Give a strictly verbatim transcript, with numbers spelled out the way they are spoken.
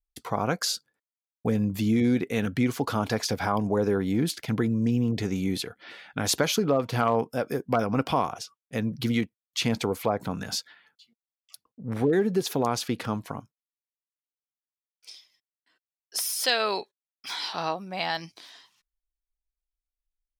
products, when viewed in a beautiful context of how and where they're used, can bring meaning to the user. And I especially loved how, uh, by the way, I'm going to pause and give you a chance to reflect on this. Where did this philosophy come from? So, oh man,